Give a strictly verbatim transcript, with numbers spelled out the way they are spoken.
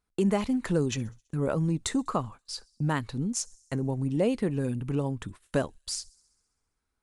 In that enclosure, there were only two cars, Manton's and the one we later learned belonged to Phelps.